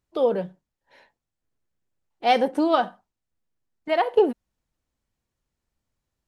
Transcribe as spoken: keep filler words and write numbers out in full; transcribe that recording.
Doutora. É da tua? Será que